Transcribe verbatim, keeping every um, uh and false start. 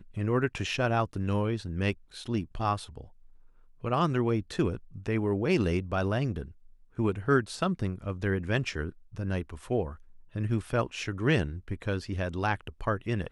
in order to shut out the noise and make sleep possible. But on their way to it, they were waylaid by Langdon, who had heard something of their adventure the night before, and who felt chagrin because he had lacked a part in it.